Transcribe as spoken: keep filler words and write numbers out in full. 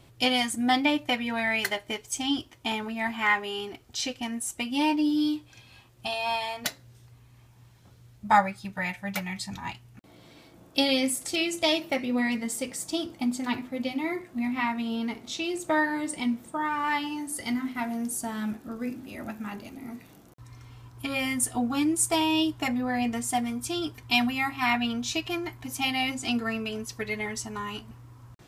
It is Monday, February the fifteenth, and we are having chicken spaghetti and barbecue bread for dinner tonight. It is Tuesday, February the sixteenth, and tonight for dinner we are having cheeseburgers and fries, and I'm having some root beer with my dinner. It is Wednesday, February the seventeenth, and we are having chicken, potatoes, and green beans for dinner tonight.